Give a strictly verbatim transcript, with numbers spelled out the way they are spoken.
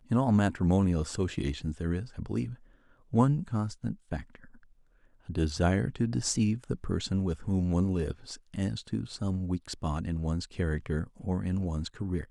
In all matrimonial associations there is, I believe, one constant factor, a desire to deceive the person with whom one lives as to some weak spot in one's character or in one's career.